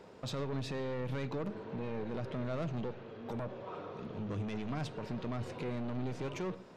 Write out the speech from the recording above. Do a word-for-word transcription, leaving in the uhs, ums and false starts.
Pasado con ese récord de, de las toneladas, un dos coma dos y medio más por ciento más que en dos mil dieciocho.